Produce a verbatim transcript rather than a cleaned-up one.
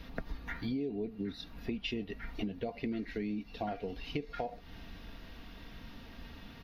Yearwood was featured in a documentary titled Hip Hop